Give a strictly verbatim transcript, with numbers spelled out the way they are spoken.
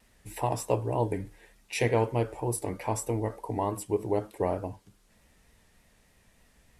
Faster browsing, check out my post on custom web commands with WebDriver.